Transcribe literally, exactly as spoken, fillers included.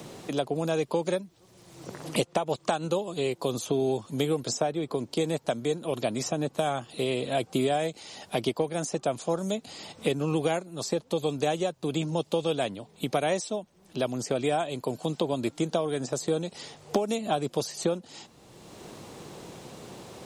La comuna de Cochrane está apostando eh, con sus microempresarios y con quienes también organizan estas eh, actividades a que Cochrane se transforme en un lugar, ¿no es cierto?, donde haya turismo todo el año. Y para eso la municipalidad, en conjunto con distintas organizaciones, pone a disposición